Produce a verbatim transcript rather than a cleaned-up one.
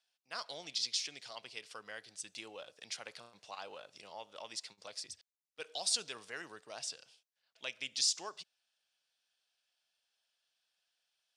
not only just extremely complicated for Americans to deal with and try to comply with, you know, all, all these complexities, but also they're very regressive. Like they distort people.